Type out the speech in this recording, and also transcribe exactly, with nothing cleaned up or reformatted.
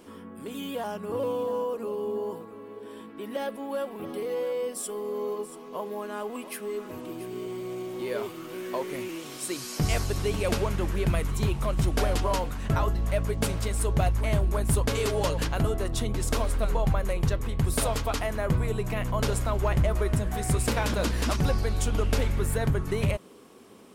Me I know, no. The level where we dey, so I wanna which way we dey. Yeah, okay. See, every day I wonder where my dear country went wrong. How did everything change so bad and went so AWOL? I know the change is constant, but my Naija people suffer, and I really can't understand why everything feels so scattered. I'm flipping through the papers every day and